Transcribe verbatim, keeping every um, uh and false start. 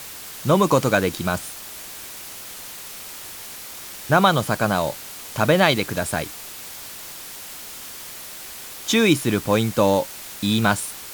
飲むことができます。生の魚を食べないでください。注意するポイントを言います。